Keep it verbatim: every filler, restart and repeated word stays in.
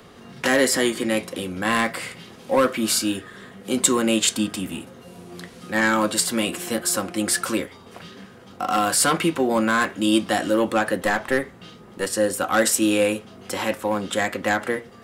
That is how you connect a Mac or a P C into an H D T V. Now, just to make th some things clear, uh, some people will not need that little black adapter that says the R C A to headphone jack adapter.